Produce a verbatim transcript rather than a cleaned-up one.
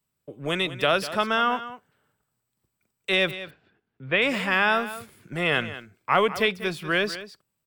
when it when does, it does come, come out, out if, if they have, man, I would, I would take, take this risk, risk